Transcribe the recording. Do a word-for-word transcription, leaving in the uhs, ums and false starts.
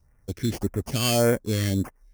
acoustic guitar and